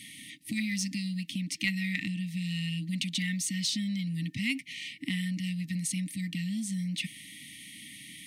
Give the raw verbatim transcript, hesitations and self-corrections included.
Four years ago, we came together out of a winter jam session in Winnipeg, and uh, we've been the same four gals and